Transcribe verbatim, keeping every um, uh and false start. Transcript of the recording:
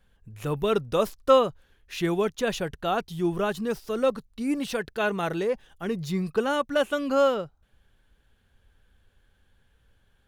जबरदस्त! शेवटच्या षटकात युवराजने सलग तीन षटकार मारले आणि जिंकला आपला संघ.